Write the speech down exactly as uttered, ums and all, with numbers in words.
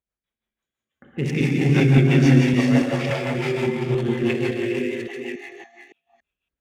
Es gibt unheimlich